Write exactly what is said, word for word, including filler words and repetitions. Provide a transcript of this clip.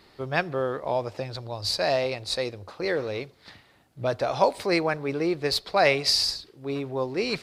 remember all the things I'm going to say and say them clearly. But uh, hopefully when we leave this place, we will leave